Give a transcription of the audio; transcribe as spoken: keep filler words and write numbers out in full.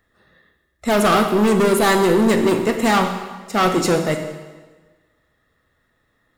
theo dõi cũng như đưa ra những nhận định tiếp theo cho thị trường tài